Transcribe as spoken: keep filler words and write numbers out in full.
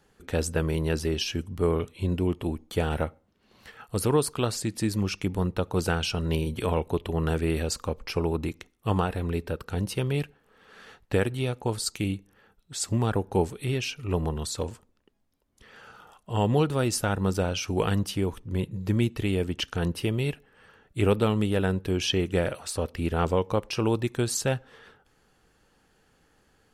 kezdeményezésükből indult útjára. Az orosz klasszicizmus kibontakozása négy alkotó nevéhez kapcsolódik: a már említett Kantjemir, Tergyiakovszkij, Szumarokov és Lomonoszov. A moldvai származású Antioch Dmitrijevics Kantjemir irodalmi jelentősége a szatírával kapcsolódik össze,